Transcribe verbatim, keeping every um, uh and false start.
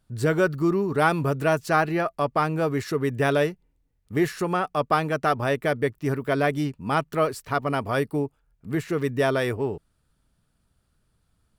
जगद्गुरु रामभद्राचार्य अपाङ्ग विश्वविद्यालय विश्वमा अपाङ्गता भएका व्यक्तिहरूका लागि मात्र स्थापना भएको विश्वविद्यालय हो।